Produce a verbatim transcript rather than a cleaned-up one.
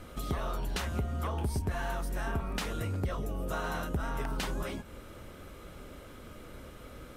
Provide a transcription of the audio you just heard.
Young, like your style, style, killing your vibe. If you ain't